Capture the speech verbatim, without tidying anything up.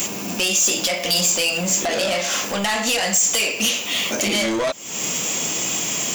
basic Japanese things, but yeah. they have unagi on steak. I think if you want